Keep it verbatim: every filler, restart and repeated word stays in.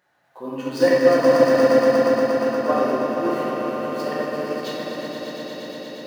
Con Giuseppe Giuseppe